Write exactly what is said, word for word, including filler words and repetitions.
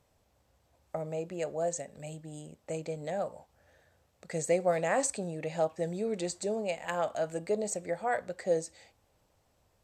Or maybe it wasn't. Maybe they didn't know. Because they weren't asking you to help them. You were just doing it out of the goodness of your heart because